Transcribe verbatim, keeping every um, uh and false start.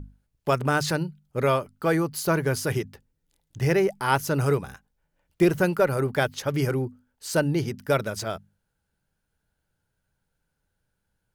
पद्मासन र कयोत्सर्गसहित धेरै आसनहरूमा तीर्थङ्करहरूका छविहरू सन्निहित गर्दछ।